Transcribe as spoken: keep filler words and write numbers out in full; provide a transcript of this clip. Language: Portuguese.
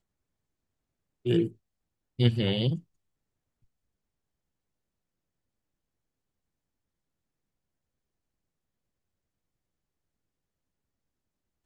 E- Uhum.